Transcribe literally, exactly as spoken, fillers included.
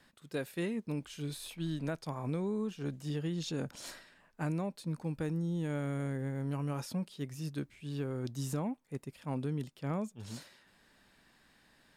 Tout à fait. Donc, je suis Nathan Arnaud. Je dirige à Nantes une compagnie euh, Murmuration qui existe depuis euh, dix ans, qui a été créée en deux mille quinze. Mmh.